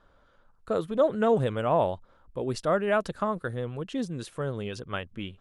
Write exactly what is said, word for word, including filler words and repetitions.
'Cause we don't know him at all, but we started out to conquer him, which isn't as friendly as it might be.